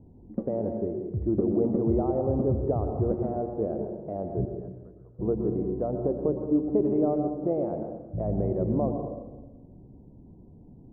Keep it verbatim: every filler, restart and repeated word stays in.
Fantasy to the wintry island of Doctor Has-Been and the publicity stunts that put stupidity on the stand and made a monk